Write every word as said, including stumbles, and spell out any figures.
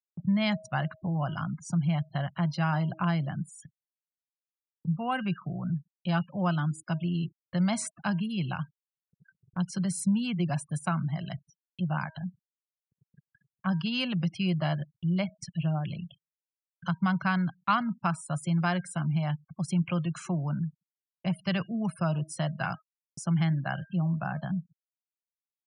ett nätverk på Åland som heter Agile Islands. Vår vision är att Åland ska bli det mest agila, alltså det smidigaste samhället i världen. Agil betyder lättrörlig. Att man kan anpassa sin verksamhet och sin produktion efter det oförutsedda som händer i omvärlden.